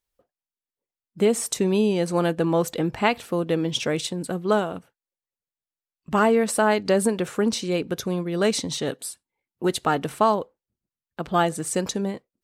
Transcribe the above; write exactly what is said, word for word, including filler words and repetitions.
This, to me, is one of the most impactful demonstrations of love. By your side doesn't differentiate between relationships, which by default applies the sentiment